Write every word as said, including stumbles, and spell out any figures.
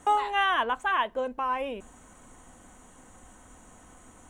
มึงอ่ะรักสะอาดเกินไป